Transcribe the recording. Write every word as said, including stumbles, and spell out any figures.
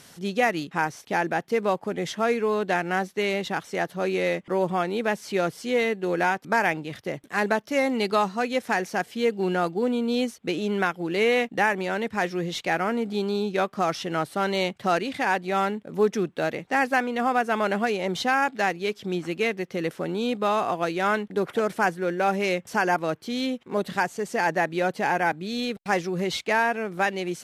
دیگری هست که البته واکنش‌هایی رو در نزد شخصیت‌های روحانی و سیاسی دولت برانگیخته. البته نگاه‌های فلسفی گوناگونی نیز به این مقوله در میان پژوهشگران دینی یا کارشناسان تاریخ ادیان وجود داره. در زمینه‌ها و زمانه‌های امشب در یک میزگرد تلفنی با آقایان دکتر فضلالله صلواتی، متخصص ادبیات عربی، پژوهشگر و نویسنده